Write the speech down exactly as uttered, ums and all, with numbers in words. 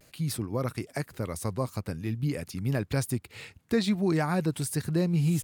كيس الورق أكثر صداقة للبيئة من البلاستيك تجب إعادة استخدامه